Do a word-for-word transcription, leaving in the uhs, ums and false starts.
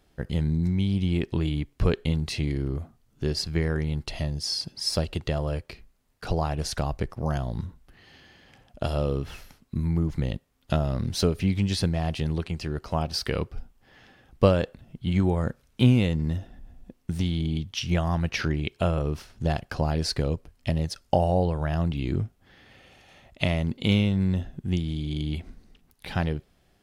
are immediately put into this very intense psychedelic kaleidoscopic realm of movement. Um, so if you can just imagine looking through a kaleidoscope, but you are in the geometry of that kaleidoscope and it's all around you, and in the kind of